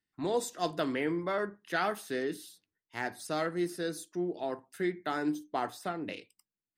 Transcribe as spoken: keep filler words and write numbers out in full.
Most of the member churches have services two or three times per Sunday.